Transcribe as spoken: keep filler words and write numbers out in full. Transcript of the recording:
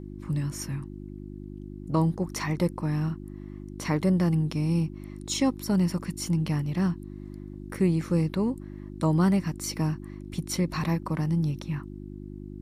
보내왔어요. 넌 꼭 잘 될 거야. 잘 된다는 게 취업선에서 그치는 게 아니라 그 이후에도 너만의 가치가 빛을 발할 거라는 얘기야.